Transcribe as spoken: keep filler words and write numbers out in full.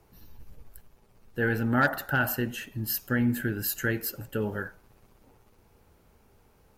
There is a marked passage in spring through the Straits of Dover.